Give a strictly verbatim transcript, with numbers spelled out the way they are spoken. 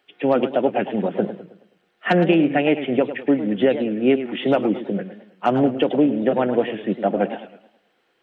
집중하겠다고 밝힌 것은 한 개 이상의 진격축을 유지하기 위해 부심하고 있음을 암묵적으로 인정하는 것일 수 있다고 밝혔습니다.